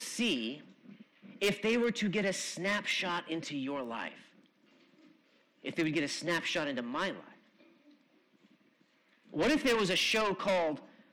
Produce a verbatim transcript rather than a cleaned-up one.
see if they were to get a snapshot into your life, if they would get a snapshot into my life? What if there was a show called